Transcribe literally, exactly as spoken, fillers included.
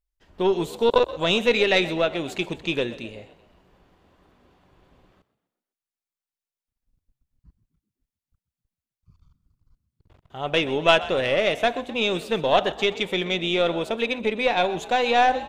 तो उसको वहीं से रियलाइज हुआ कि उसकी खुद की गलती है। हाँ भाई वो बात तो है, ऐसा कुछ नहीं है, उसने बहुत अच्छी अच्छी फिल्में दी और वो सब, लेकिन फिर भी उसका यार